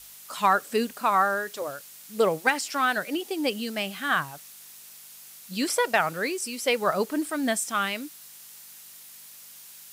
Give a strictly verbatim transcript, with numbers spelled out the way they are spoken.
cart, food cart or little restaurant or anything that you may have, you set boundaries. You say, we're open from this time.